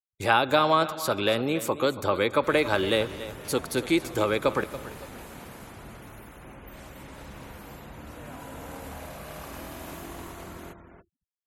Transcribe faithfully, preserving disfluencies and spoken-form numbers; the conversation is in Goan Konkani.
ह्या गांवांत सगल्यांनी फकत धवे कपडे घाल्ले, चकचकीत धवे कपडे.